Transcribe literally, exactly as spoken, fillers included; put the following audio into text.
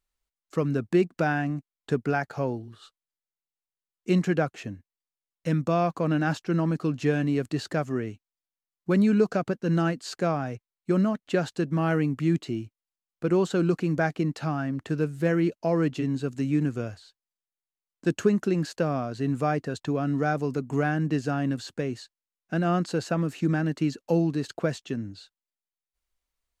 From the Big Bang to Black Holes. Introduction. Embark on an astronomical journey of discovery. When you look up at the night sky, you're not just admiring beauty, but also looking back in time to the very origins of the universe. The twinkling stars invite us to unravel the grand design of space and answer some of humanity's oldest questions.